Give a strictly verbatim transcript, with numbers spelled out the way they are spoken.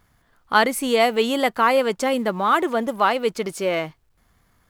அரிசிய வெயில்ல காய வச்சா இந்த மாடு வந்து வாய் வச்சிடுச்சே.